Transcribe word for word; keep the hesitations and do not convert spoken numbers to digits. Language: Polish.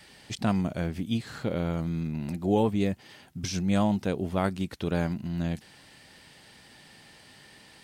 Gdzieś tam w ich głowie brzmią te uwagi, które